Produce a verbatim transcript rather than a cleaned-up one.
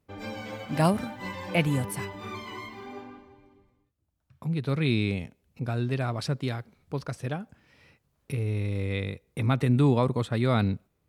Gaur, eriotza. Ongi etorri Galdera Basatiak podcastera. E, ematen du gaurko saioan